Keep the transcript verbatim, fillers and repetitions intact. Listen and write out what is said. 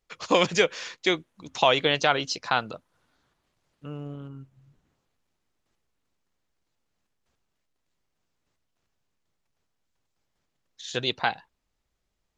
我们就就跑一个人家里一起看的。嗯，实力派。